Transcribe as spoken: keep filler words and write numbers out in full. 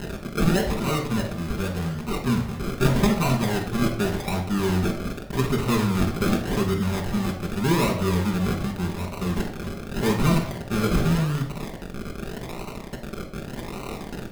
And that's what most masters of that mean. And sometimes I'll come up with the idea of let's just have a report so that now if you look at the real idea of even more people are coding. For example,